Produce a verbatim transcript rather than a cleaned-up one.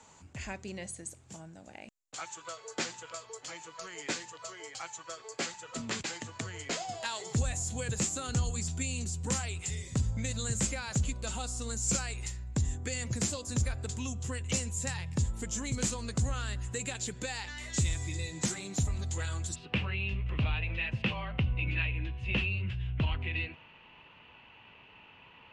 Happiness is on the way. Out west where the sun always beams bright, Midland skies keep the hustle in sight. BAM Consultants got the blueprint intact. For dreamers on the grind, they got your back. Championing dreams from the ground to supreme, providing that spark, igniting the team, marketing